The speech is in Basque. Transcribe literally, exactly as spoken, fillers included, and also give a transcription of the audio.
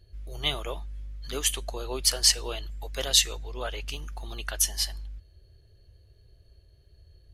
Uneoro, Deustuko egoitzan zegoen operazio buruarekin komunikatzen zen.